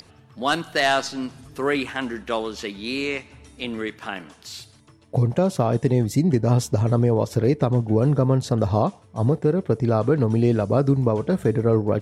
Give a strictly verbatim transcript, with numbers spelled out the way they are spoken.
one thousand three hundred dollars a year in repayments. කොන්ටාස් ආයතනය විසින් දෙදහස් දහනවය වසරේ තම ගුවන් ගමන් සඳහා අමතර ප්‍රතිලාභ නොමිලේ ලබා දුන් බවට ෆෙඩරල්